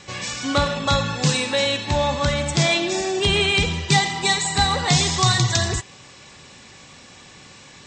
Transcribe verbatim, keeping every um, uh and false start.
默默回味過去情誼，日日收起關進。